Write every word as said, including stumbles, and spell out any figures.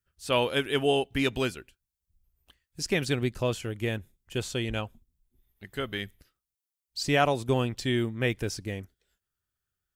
So it, it will be a blizzard. This game's going to be closer again, just so you know. It could be. Seattle's going to make this a game.